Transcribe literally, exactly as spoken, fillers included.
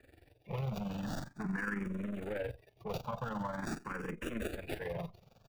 Indeed, the Merry Minuet was popularized by the Kingston Trio.